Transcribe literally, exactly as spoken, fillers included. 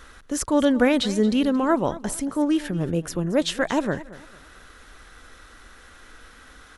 This golden branch is indeed a marvel. A single leaf from it makes one rich forever.